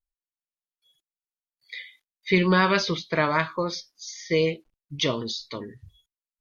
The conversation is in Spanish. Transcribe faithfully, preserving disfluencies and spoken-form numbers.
Firmaba sus trabajos C. Johnston.